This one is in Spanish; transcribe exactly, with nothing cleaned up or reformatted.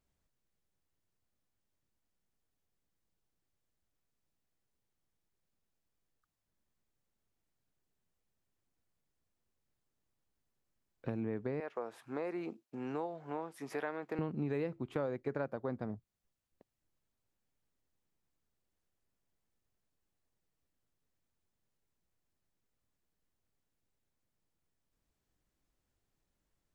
El bebé Rosemary, no, no, sinceramente no, ni le había escuchado. ¿De qué trata? Cuéntame.